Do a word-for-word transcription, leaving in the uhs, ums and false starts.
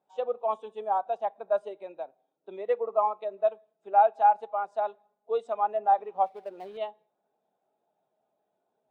काश्यपुर constituency में आता sector दस ए के अंदर, तो मेरे गुड़गांव के अंदर फिलहाल चार से पाँच साल कोई सामान्य नागरिक हॉस्पिटल नहीं है।